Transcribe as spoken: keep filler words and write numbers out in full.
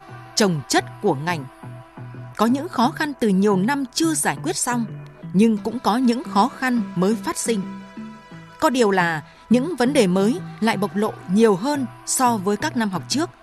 trồng chất của ngành. Có những khó khăn từ nhiều năm chưa giải quyết xong, nhưng cũng có những khó khăn mới phát sinh. Có điều là những vấn đề mới lại bộc lộ nhiều hơn so với các năm học trước